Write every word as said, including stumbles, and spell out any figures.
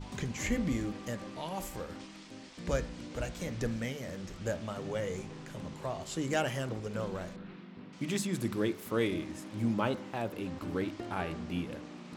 contribute and offer, but but I can't demand that my way come across. So you got to handle the no right. You just used a great phrase. You might have a great idea.